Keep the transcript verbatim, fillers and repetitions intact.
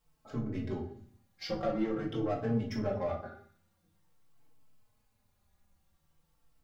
Zuk ditu, soka bihurritu baten itxurakoak.